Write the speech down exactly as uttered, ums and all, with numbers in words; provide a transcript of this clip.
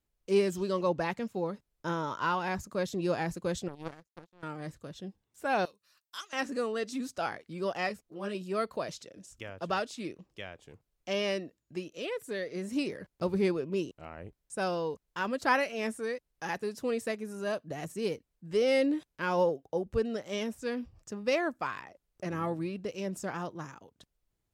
is we're going to go back and forth. Uh, I'll ask a question, you'll ask a question, or you'll ask a question, I'll ask a question. So I'm actually going to let you start. You're going to ask one of your questions gotcha. about you. Gotcha. And the answer is here, over here with me. All right. So I'm going to try to answer it. After the twenty seconds is up, that's it. Then I'll open the answer to verify it, and I'll read the answer out loud.